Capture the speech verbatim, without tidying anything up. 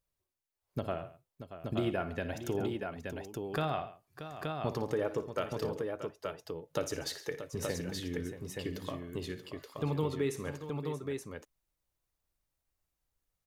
だからリーダーみたいな人リーダーみたいな人がもともと雇ったもともと雇った人たちらしくてにせんじゅうきゅうとかにじゅうとかでもともとベースもやってでもともとベースもやって